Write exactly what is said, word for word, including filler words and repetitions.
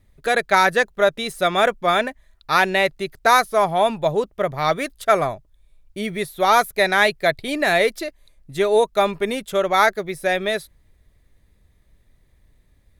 हुनकर काजक प्रति समर्पण आ नैतिकतासँ हम बहुत प्रभावित छलहुँ। ई विश्वास कयनाय कठिन अछि जे ओ कम्पनी छोड़बाक विषयमे सोचि रहल छथि।